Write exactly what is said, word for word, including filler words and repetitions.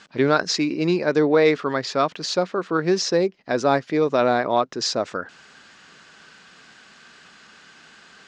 I do not see any other way for myself to suffer for his sake, as I feel that I ought to suffer.